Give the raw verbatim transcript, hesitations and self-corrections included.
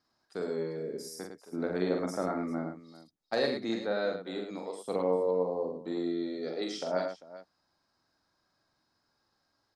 الست اللي هي مثلًا حياة جديدة، بيبنوا أسرة، بيعيش ع